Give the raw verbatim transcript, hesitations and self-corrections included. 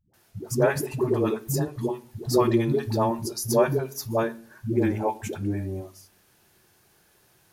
Das geistig-kulturelle Zentrum des heutigen Litauens ist zweifelsfrei wieder die Hauptstadt Vilnius.